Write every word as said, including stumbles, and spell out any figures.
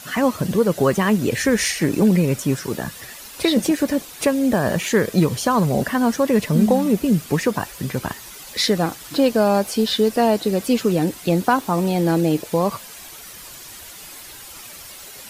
还有很多的国家也是使用这个技术的。这个技术它真的是有效的吗？我看到说这个成功率并不是百分之百。是的，这个其实在这个技术研研发方面呢，美国